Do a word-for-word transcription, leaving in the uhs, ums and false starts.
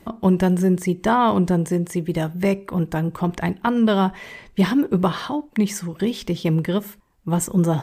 Und dann sind sie da und dann sind sie wieder weg und dann kommt ein anderer. Wir haben überhaupt nicht so richtig im Griff, was unser